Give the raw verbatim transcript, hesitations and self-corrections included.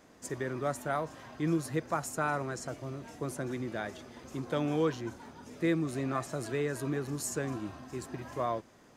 receberam do astral e nos repassaram essa consanguinidade. Então hoje temos em nossas veias o mesmo sangue espiritual.